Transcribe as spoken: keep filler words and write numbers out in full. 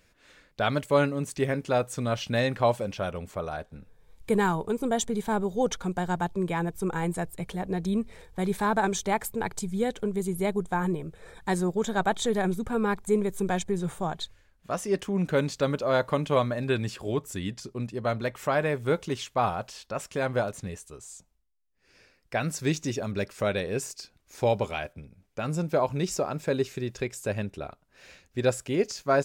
Damit wollen uns die Händler zu einer schnellen Kaufentscheidung verleiten. Genau, und zum Beispiel die Farbe Rot kommt bei Rabatten gerne zum Einsatz, erklärt Nadine, weil die Farbe am stärksten aktiviert und wir sie sehr gut wahrnehmen. Also rote Rabattschilder im Supermarkt sehen wir zum Beispiel sofort. Was ihr tun könnt, damit euer Konto am Ende nicht rot sieht und ihr beim Black Friday wirklich spart, das klären wir als nächstes. Ganz wichtig am Black Friday ist, vorbereiten. Dann sind wir auch nicht so anfällig für die Tricks der Händler. Wie das geht, weiß